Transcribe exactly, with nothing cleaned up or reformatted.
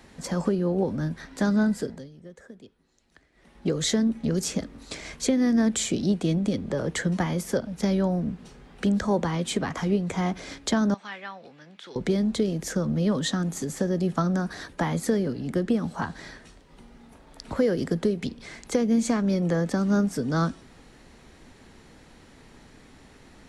才会有我们张张子的一个特点，有深有浅。现在呢，取一点点的纯白色，再用冰透白去把它晕开，这样的话让我们左边这一侧没有上紫色的地方呢，白色有一个变化，会有一个对比。再跟下面的张张子呢